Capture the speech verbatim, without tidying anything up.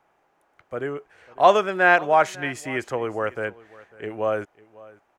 But it, other than that, Washington, D C is totally worth it. It was